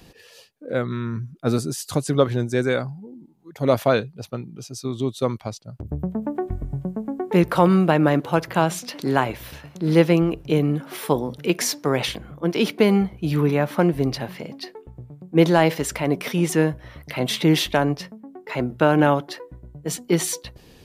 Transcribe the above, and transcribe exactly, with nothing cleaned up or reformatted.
ähm, also es ist trotzdem, glaube ich, ein sehr, sehr toller Fall, dass man, dass es so, so zusammenpasst. Ja. Willkommen bei meinem Podcast Life, Living in Full Expression. Und ich bin Julia von Winterfeld. Midlife ist keine Krise, kein Stillstand, kein Burnout. Es ist